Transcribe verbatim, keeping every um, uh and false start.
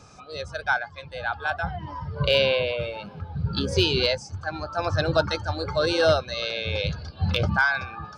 Muy de cerca a la gente de La Plata. Eh, y sí, es, estamos, estamos en un contexto muy jodido donde están